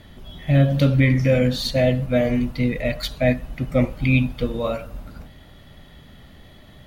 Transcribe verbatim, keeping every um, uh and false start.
Have the builders said when they expect to complete the work?